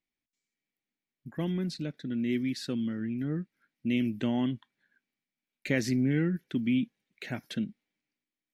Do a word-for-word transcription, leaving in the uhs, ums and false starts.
Grumman selected a Navy submariner named Don Casimir to be captain.